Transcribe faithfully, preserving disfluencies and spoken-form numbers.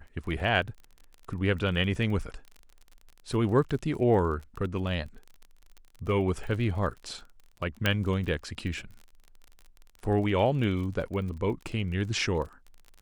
If we had, could we have done anything with it? So we worked at the oar toward the land, though with heavy hearts, like men going to execution. For we all knew that when the boat came near the shore,